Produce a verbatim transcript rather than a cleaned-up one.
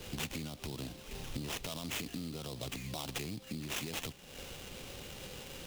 dzikiej natury. Nie staram się ingerować bardziej niż jest to